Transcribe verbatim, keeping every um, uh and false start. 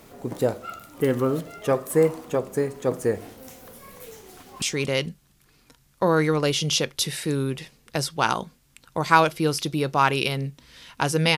खूपच्या table chokche chokche chokche treated, or your relationship to food as well, or how it feels to be a body in as a man.